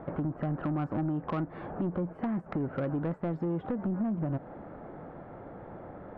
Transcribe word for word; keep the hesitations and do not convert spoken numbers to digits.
Centrum az Omékon, mintegy száz külföldi beszerző és több mint negyven